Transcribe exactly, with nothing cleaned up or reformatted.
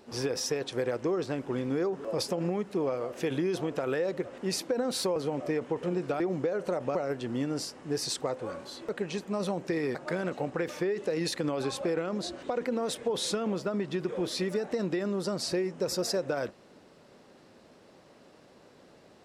dezessete vereadores, né, incluindo eu. Nós estamos muito uh, felizes, muito alegres e esperançosos. Vão ter a oportunidade de um belo trabalho para a área de Minas nesses quatro anos. Eu acredito que nós vamos ter bacana com o prefeito, é isso que nós esperamos, para que nós possamos, na medida possível, atender nos anseios da sociedade.